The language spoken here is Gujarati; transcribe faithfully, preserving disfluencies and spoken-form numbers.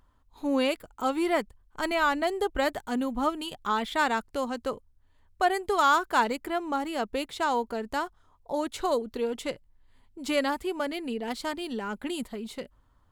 હું એક અવિરત અને આનંદપ્રદ અનુભવની આશા રાખતો હતો, પરંતુ આ કાર્યક્રમ મારી અપેક્ષાઓ કરતાં ઓછો ઉતર્યો છે, જેનાથી મને નિરાશાની લાગણી થઈ છે.